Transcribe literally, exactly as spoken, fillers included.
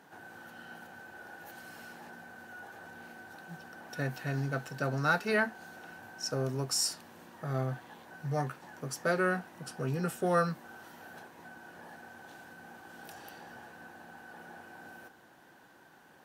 Then you got the double knot here, so it looks uh, more looks better, looks more uniform.